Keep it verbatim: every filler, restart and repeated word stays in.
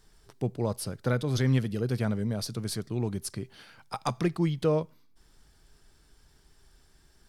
populace, které to zřejmě viděli, teď já nevím, já si to vysvětluji logicky, a aplikují to